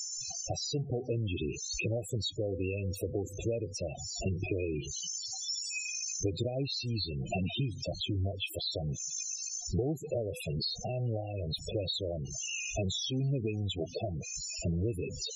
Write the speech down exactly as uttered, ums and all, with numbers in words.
A simple injury can often spell the end for both predator and prey. The dry season and heat are too much for some. Both elephants and lions press on, and soon the rains will come, and with it